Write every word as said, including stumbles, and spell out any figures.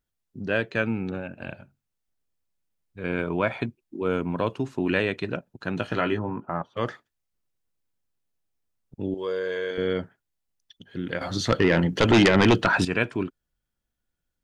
ده كان آه، آه، واحد ومراته في ولاية كده، وكان داخل عليهم إعصار. والإعصار يعني ابتدوا يعملوا تحذيرات